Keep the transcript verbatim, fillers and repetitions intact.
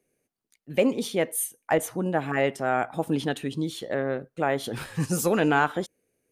Wenn ich jetzt als Hundehalter hoffentlich natürlich nicht, äh, gleich so 'ne Nachricht